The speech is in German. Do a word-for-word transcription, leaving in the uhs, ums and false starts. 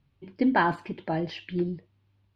Mit dem Basketballspiel.